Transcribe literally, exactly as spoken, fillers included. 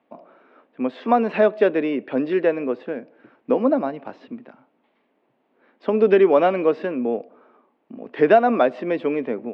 정말 수많은 사역자들이 변질되는 것을 너무나 많이 봤습니다. 성도들이 원하는 것은 뭐, 뭐 대단한 말씀의 종이 되고